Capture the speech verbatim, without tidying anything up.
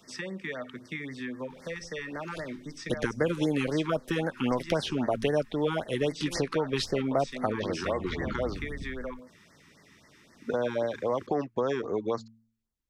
Eta berdin herri baten nortasun bateratua eraikitzeko beste hainbat alorretan. Eu acompanho, eu gosto